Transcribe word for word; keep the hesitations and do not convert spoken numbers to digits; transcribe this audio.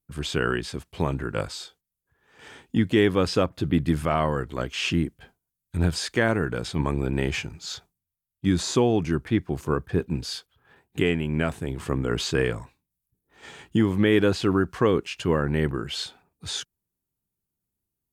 adversaries have plundered us. You gave us up to be devoured like sheep, and have scattered us among the nations. You sold your people for a pittance, gaining nothing from their sale. You have made us a reproach to our neighbors,